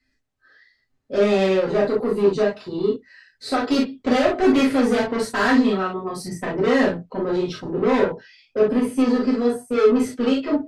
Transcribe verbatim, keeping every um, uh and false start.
É, eu já estou com o vídeo aqui. Só que para eu poder fazer a postagem lá no nosso Instagram, como a gente combinou, eu preciso que você me explique um